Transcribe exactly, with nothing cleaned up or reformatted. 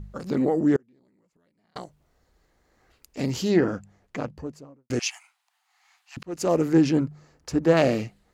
than what we are dealing with right now. And here, God puts out a vision. He puts out a vision today